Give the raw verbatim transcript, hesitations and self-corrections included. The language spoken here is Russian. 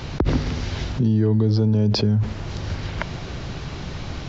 йога занятия